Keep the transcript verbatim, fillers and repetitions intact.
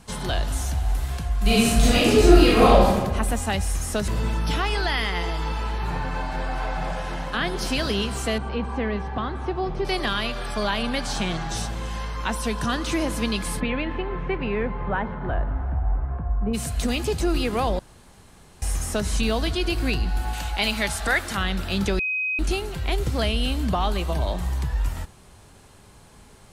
This twenty-two-year-old has a size so Thailand. And Chile says it's irresponsible to deny climate change, as her country has been experiencing severe flash floods. This twenty-two-year-old sociology degree, and in her spare time enjoys painting and playing volleyball.